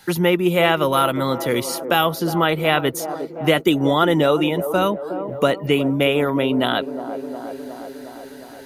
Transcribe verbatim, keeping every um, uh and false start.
maybe have, a lot of military spouses might have. It's that they want to know the info, but they may or may not